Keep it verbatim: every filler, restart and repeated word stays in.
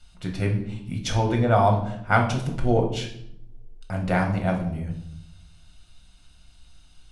at him, each holding an arm, out of the porch and down the avenue.